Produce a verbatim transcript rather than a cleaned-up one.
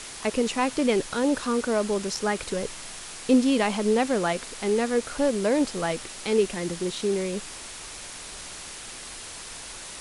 I contracted an unconquerable dislike to it. Indeed, I had never liked, and never could learn to like, any kind of machinery.